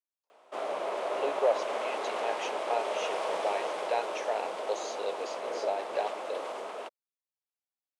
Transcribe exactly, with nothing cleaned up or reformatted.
Bluegrass Community Action Partnership provides Dan Tran bus service inside Danville.